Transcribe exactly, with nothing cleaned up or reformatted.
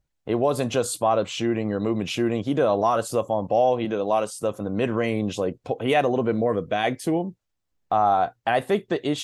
It wasn't just spot up shooting or movement shooting. He did a lot of stuff on ball. He did a lot of stuff in the mid range. Like he had a little bit more of a bag to him. Uh, and I think the issue